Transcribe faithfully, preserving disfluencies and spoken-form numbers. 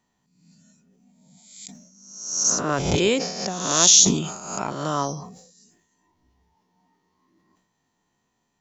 смотреть домашний канал